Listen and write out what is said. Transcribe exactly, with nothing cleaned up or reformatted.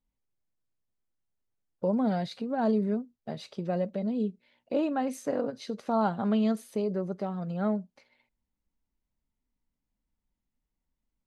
Pô, mano, acho que vale, viu? Acho que vale a pena ir. Ei, mas eu- deixa eu te falar, amanhã cedo eu vou ter uma reunião.